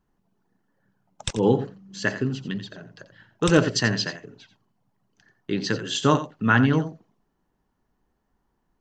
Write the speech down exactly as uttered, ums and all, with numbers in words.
or seconds, minutes. We'll go for ten seconds. You can set the stop, manual,